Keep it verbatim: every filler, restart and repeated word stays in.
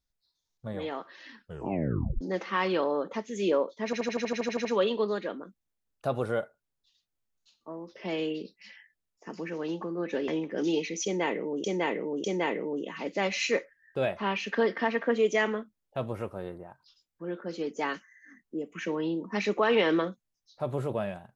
没有，没有。没有。那他有他自己有，他说说说说说说说说是文艺工作者吗？他不是。OK， 他不是文艺工作者，参与革命，是现代人物，现代人物，现代人物也还在世。对。他是科他是科学家吗？他不是科学家。不是科学家，也不是文艺，他是官员吗？他不是官员。